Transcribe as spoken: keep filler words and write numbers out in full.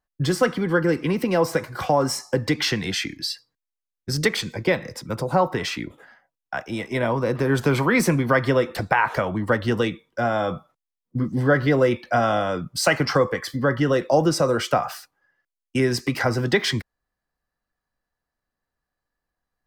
just like you would regulate anything else that could cause addiction issues. Because addiction, again, it's a mental health issue. Uh, you, you know, there's there's a reason we regulate tobacco, we regulate uh, we regulate uh, psychotropics, we regulate all this other stuff, is because of addiction.